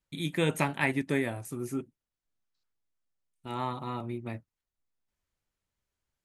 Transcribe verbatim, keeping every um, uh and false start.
一个障碍就对了，是不是？啊啊，明白。